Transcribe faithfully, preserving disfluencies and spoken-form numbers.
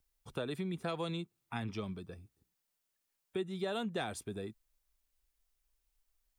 مختلفی می توانید انجام بدهید. به دیگران درس بدهید.